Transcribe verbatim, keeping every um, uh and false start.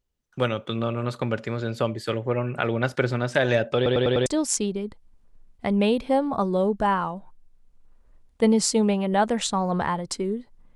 Bueno, pues no, no nos convertimos en zombies, solo fueron algunas personas aleatorias. Still seated, and made him a low bow. Then assuming another solemn attitude,